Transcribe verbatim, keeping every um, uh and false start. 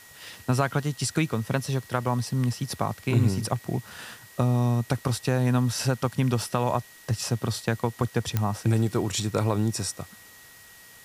na základě tiskové konference, že, která byla, myslím, měsíc zpátky, mm. měsíc a půl, uh, tak prostě jenom se to k ním dostalo a teď se prostě jako pojďte přihlásit. Není to určitě ta hlavní cesta.